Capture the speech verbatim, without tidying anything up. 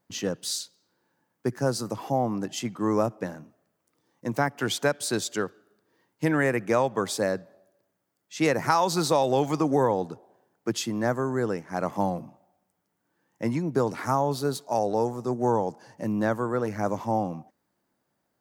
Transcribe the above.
relationships because of the home that she grew up in. In fact, her stepsister, Henrietta Gelber, said she had houses all over the world, but she never really had a home. And you can build houses all over the world and never really have a home.